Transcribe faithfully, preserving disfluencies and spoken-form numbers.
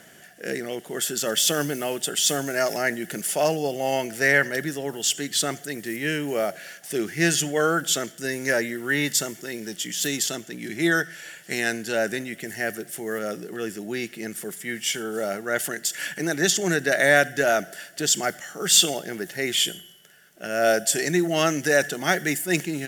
uh, you know, of course, is our sermon notes, our sermon outline. You can follow along there. Maybe the Lord will speak something to you uh, through His Word, something uh, you read, something that you see, something you hear, and uh, then you can have it for uh, really the week and for future uh, reference. And then I just wanted to add uh, just my personal invitation uh, to anyone that might be thinking